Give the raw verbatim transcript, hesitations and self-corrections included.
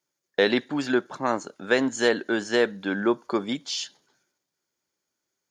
Elle épouse le prince Wenzel Eusèbe de Lobkowicz.